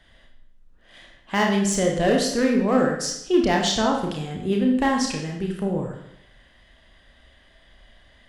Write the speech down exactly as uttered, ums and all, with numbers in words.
Having said those three words, he dashed off again even faster than before.